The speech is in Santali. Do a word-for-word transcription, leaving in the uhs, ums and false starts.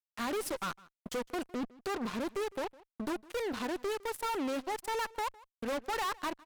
ᱟᱹᱲᱤᱥᱚᱜᱼᱟ ᱡᱚᱠᱷᱚᱱ ᱩᱛᱛᱚᱨ ᱵᱷᱟᱨᱚᱛᱤᱭᱟᱹ ᱠᱚ ᱫᱚᱠᱷᱤᱱ ᱵᱷᱟᱨᱚᱛᱤᱭᱟᱹ ᱠᱚ ᱥᱟᱶ ᱱᱮᱦᱚᱨ ᱥᱟᱞᱟᱜ ᱠᱚ ᱨᱚᱯᱚᱲᱟ ᱟᱨ